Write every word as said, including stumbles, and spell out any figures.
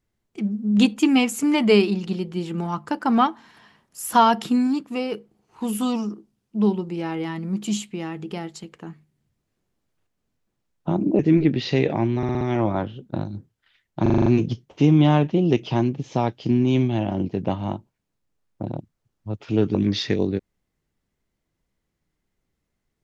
Gittiği mevsimle de ilgilidir muhakkak ama sakinlik ve huzur dolu bir yer, yani müthiş bir yerdi gerçekten. Ben dediğim gibi şey anlar var. Ee, Hani gittiğim yer değil de kendi sakinliğim herhalde daha e, hatırladığım bir şey oluyor.